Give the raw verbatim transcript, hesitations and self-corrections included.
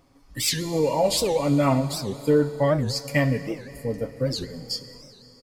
She will also announce a third party's candidate for the presidency.